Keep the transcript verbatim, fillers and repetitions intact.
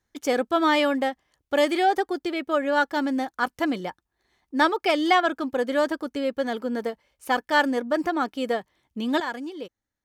ചെറുപ്പമായോണ്ട് പ്രതിരോധ കുത്തിവയ്പ്പ് ഒഴിവാക്കാമെന്ന് അർത്ഥമില്ല. നമുക്കെല്ലാവർക്കും പ്രതിരോധ കുത്തിവയ്പ്പ് നൽകുന്നത് സർക്കാർ നിർബന്ധമാക്കീത് നിങ്ങൾ അറിഞ്ഞില്ലേ?